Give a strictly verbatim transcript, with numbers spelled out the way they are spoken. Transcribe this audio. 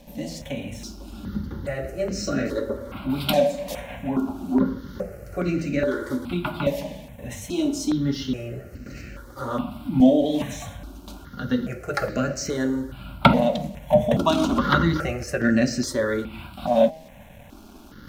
this case, that inside we have, we're, we're putting together a complete kit, a C N C machine, um, molds uh, that you put the butts in, uh, a whole bunch of other things that are necessary uh,